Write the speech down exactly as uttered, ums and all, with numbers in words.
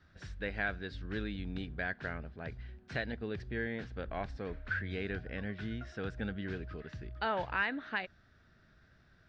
They have this really unique background of like technical experience, but also creative energy. So it's gonna be really cool to see. Oh, I'm hyped.